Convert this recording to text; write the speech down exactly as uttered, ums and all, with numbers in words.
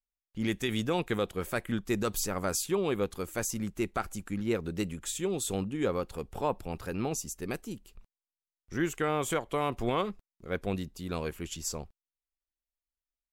Il est évident que votre faculté d'observation et votre facilité particulière de déduction sont dues à votre propre entraînement systématique. « Jusqu'à un certain point, » répondit-il en réfléchissant.